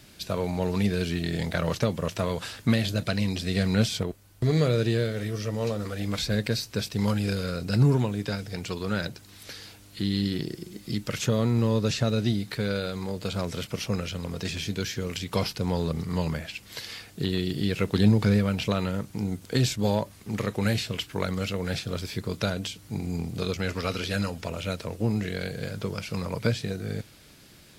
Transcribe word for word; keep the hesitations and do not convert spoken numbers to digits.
estàveu molt unides i encara ho esteu, però estàveu més dependents, diguem-ne, segur. A mi m'agradaria agrair-vos molt, Anna Maria i Mercè, aquest testimoni de, de normalitat que ens heu donat i, i per això no deixar de dir que moltes altres persones en la mateixa situació els hi costa molt, molt més. I, i recollint el que deia abans l'Anna, és bo reconèixer els problemes, reconèixer les dificultats. De dos mesos vosaltres ja n'heu palesat alguns, ja, ja tu vas fer una alopècia,